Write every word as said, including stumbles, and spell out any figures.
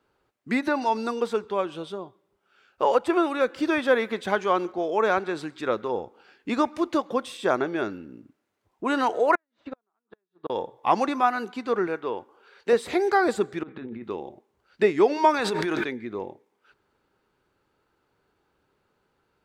믿음 없는 것을 도와주셔서 어쩌면 우리가 기도의 자리에 이렇게 자주 앉고 오래 앉아있을지라도 이것부터 고치지 않으면 우리는 오랜 시간 앉아있어도 아무리 많은 기도를 해도 내 생각에서 비롯된 기도, 내 욕망에서 비롯된 기도,